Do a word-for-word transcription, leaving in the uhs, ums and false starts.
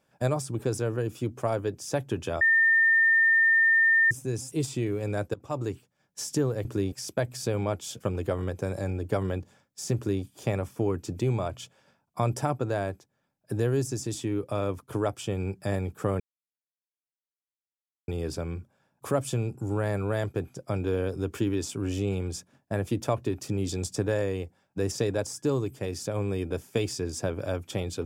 and also because there are very few private sector jobs. It's this issue in that the public still actually expects so much from the government, and, and the government simply can't afford to do much. On top of that, there is this issue of corruption and cronyism. Corruption ran rampant under the previous regimes, and if you talk to Tunisians today, they say that's still the case, only the faces have, have changed.